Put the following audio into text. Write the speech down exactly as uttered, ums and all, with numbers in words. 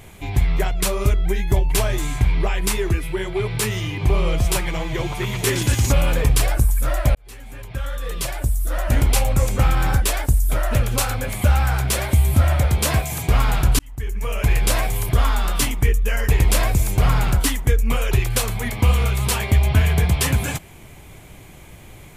Got mud, we gon' play. Right here is where we'll be. Mud slinging on your T V. Is it muddy? Yes, sir. Is it dirty? Yes, sir. You wanna ride? Yes, sir. Then climb inside. Yes, sir. Let's ride. Keep it muddy. Let's ride. Keep it dirty. Let's ride. Keep it muddy, cause we mud slinging, baby. Is it